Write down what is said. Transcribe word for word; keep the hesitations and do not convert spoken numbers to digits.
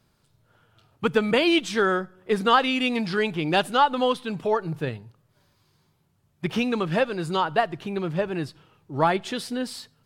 But the major is not eating and drinking. That's not the most important thing. The kingdom of heaven is not that. The kingdom of heaven is righteousness,